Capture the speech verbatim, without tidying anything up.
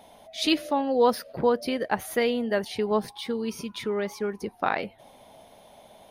Chiffon was quoted as saying that she was too easy to recertify.